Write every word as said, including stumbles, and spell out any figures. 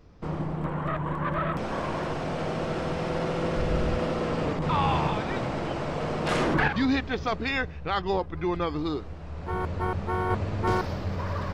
You hit this up here, and I'll go up and do another hood.